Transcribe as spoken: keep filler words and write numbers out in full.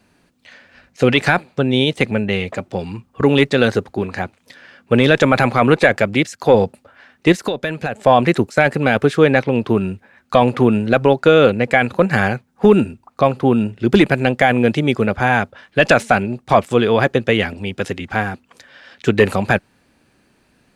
สวัสดีครับวันนี้ Tech Monday กับผมรุ่งฤทธิ์เจริญสุภกุลครับวันนี้เราจะมาทำความรู้จักกับ DeepScope DeepScope เป็นแพลตฟอร์มที่ถูกสร้างขึ้นมาเพื่อช่วยนักลงทุนกองทุนและโบรกเกอร์ในการค้นหาหุ้นกองทุนหรือผลิตภัณฑ์ทางการเงินที่มีคุณภาพและจัดสรรพอร์ตโฟลิโอให้เป็นไปอย่างมีประสิทธิภาพจุดเด่นของแพลต